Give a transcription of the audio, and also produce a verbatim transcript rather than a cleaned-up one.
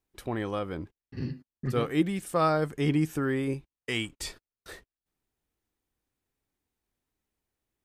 twenty eleven. Mm-hmm. So eighty-five, eighty-three, eight.